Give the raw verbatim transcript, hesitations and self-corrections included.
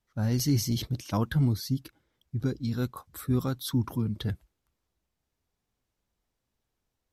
weil sie sich mit lauter Musik über ihre Kopfhörer zudröhnte.